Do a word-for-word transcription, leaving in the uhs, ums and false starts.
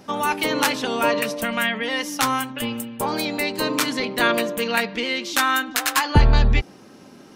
Walking light show, I just turn my wrists on. Only make good music, diamonds big like Big Sean. I like my big